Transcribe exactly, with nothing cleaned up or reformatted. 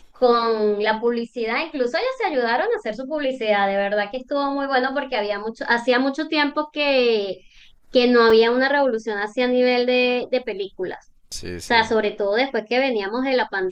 con la publicidad, incluso ellos se ayudaron a hacer su publicidad, de verdad que estuvo muy bueno porque había mucho, hacía mucho tiempo que, que no había una revolución así a nivel de, de películas. Sí, O sea, sí. sobre todo después que veníamos de la pandemia.